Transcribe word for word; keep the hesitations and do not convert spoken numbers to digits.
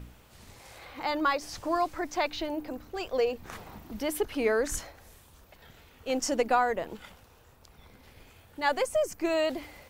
and my squirrel protection completely disappears into the garden. Now this is good